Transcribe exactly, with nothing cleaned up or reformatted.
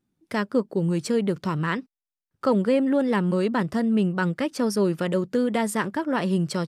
Cá cược của người chơi được thỏa mãn. Cổng game luôn làm mới bản thân mình bằng cách trau dồi và đầu tư đa dạng các loại hình trò